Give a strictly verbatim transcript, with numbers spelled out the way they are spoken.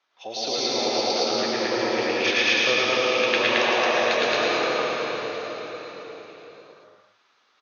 Also involves